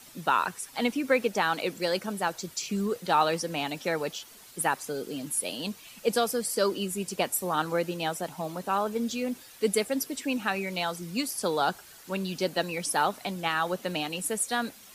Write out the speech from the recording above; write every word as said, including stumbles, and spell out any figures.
box. And if you break it down, it really comes out to two dollars a manicure, which is absolutely insane. It's also so easy to get salon-worthy nails at home with Olive and June. The difference between how your nails used to look when you did them yourself and now with the Mani system